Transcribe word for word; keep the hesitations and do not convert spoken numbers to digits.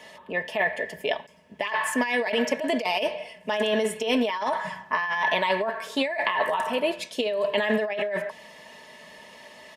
your character to feel. That's my writing tip of the day. My name is Danielle, uh, and I work here at Wattpad H Q, and I'm the writer of